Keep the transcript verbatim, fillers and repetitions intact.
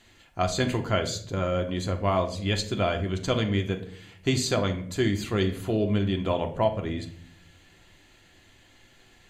uh, Central Coast, uh, New South Wales, yesterday. He was telling me that he's selling two, three, four million dollar properties.